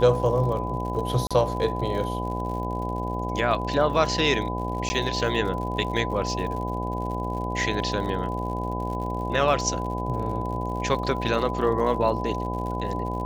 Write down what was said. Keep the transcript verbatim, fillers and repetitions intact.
Pilav falan var mı? Yoksa saf et mi yiyorsun? Ya pilav varsa yerim. Üşenirsem yemem. Ekmek varsa yerim. Üşenirsem yemem. Ne varsa. Hmm. Çok da plana programa bağlı değil. Yani